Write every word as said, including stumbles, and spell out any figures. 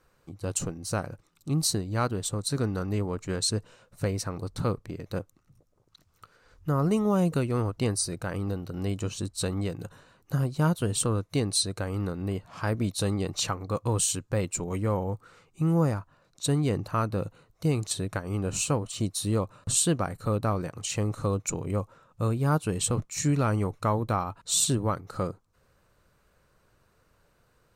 的存在了。因此鸭嘴兽这个能力我觉得是非常的特别的。那另外一个拥有电磁感应的能力就是睁眼了。那鸭嘴兽的电磁感应能力还比睁眼强个二十倍左右哦。因为啊，睁眼它的电磁感应的受器只有四百颗到两千颗左右，而鸭嘴兽居然有高达四万颗。